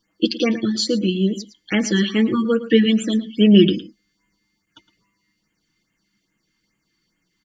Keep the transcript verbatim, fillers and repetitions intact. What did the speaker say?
It can also be used as a hangover prevention remedy.